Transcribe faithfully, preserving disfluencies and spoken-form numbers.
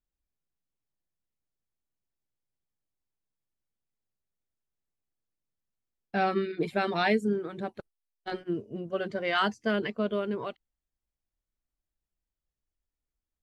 Ähm, ich war am Reisen und habe dann ein Volontariat da in Ecuador in dem Ort